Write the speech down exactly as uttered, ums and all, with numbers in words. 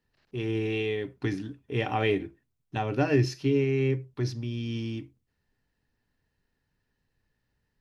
Eh, pues, eh, a ver, la verdad es que, pues mi,